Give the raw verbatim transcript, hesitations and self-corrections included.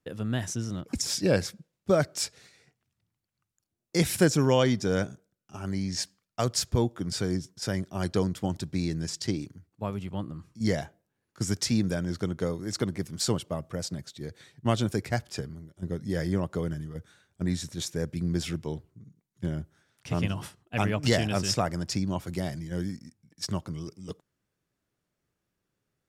bit of a mess, isn't it? It's yes, but if there's a rider and he's outspoken, so he's saying, "I don't want to be in this team," why would you want them? Yeah, because the team then is going to go. It's going to give them so much bad press next year. Imagine if they kept him and go, "Yeah, you're not going anywhere," and he's just there being miserable, you know, kicking and, off every and, opportunity, yeah, and slagging the team off again. You know, it's not going to look.